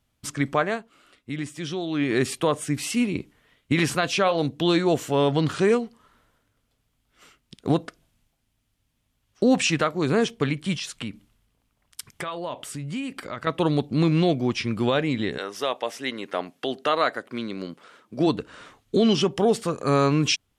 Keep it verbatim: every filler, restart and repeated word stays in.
Скрипаля, или с тяжелой ситуацией в Сирии, или с началом плей-офф в эн ха эл. Вот общий такой, знаешь, политический коллапс идей, о котором вот мы много очень говорили за последние там полтора, как минимум, года, он уже просто э, начинает